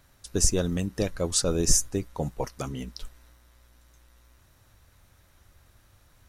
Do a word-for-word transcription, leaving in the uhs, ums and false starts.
especialmente a causa de este comportamiento.